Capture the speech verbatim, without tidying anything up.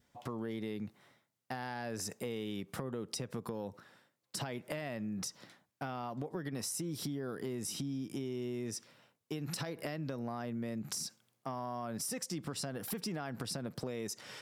operating as a prototypical tight end. Uh, what we're going to see here is he is in tight end alignment on sixty percent, at fifty-nine percent of plays.